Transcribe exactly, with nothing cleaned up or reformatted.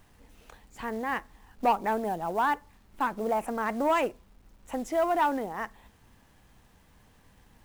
ฉันน่ะบอกดาวเหนือแล้วว่าฝากดูแลสมาร์ทด้วยฉันเชื่อว่าดาวเหนือ